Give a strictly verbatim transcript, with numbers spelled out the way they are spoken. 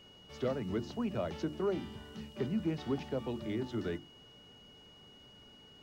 Starting with Sweethearts at three. Can you guess which couple is who they